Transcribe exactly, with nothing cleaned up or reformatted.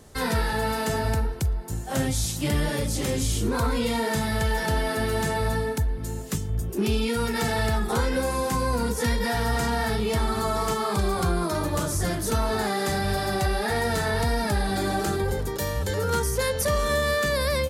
Aşkı çشمای میونه قنوت دریا واسه توه واسه توه